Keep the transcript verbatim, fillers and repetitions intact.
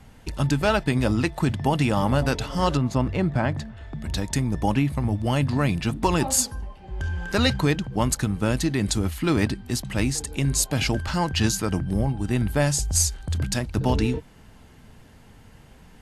are developing a liquid body armor that hardens on impact, protecting the body from a wide range of bullets. The liquid, once converted into a fluid, is placed in special pouches that are worn within vests to protect the body